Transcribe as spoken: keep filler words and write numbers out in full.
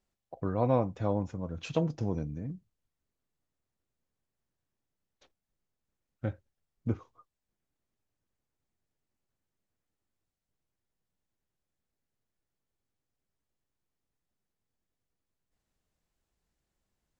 곤란한 대학원 생활을 초장부터 보냈네. 네. 너,